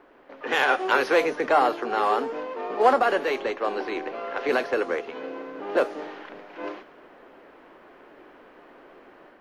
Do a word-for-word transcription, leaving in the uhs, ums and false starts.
Yeah, I'm smoking cigars from now on. What about a date later on this evening? I feel like celebrating. Look,